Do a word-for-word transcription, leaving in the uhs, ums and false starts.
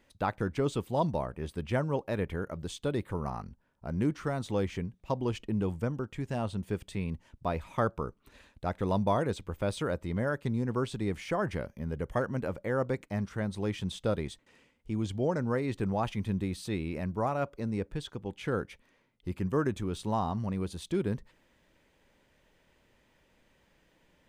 Doctor Joseph Lombard is the general editor of the Study Quran, a new translation published in November two thousand fifteen by Harper. Doctor Lombard is a professor at the American University of Sharjah in the Department of Arabic and Translation Studies. He was born and raised in Washington, D C and brought up in the Episcopal Church. He converted to Islam when he was a student